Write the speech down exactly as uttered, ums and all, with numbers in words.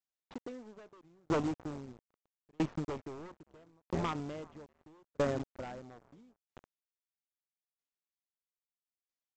Tem uns jogadores ali com três vírgula cinquenta e oito, que é uma média para M O B.